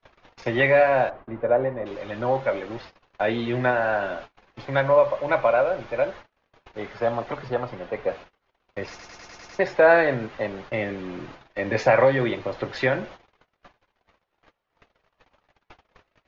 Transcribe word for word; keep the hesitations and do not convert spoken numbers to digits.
Se llega literal en el, en el nuevo cablebús. Hay una, pues una nueva, una parada literal, eh, que se llama, creo que se llama Cineteca. Es, está en, en, en, en desarrollo y en construcción.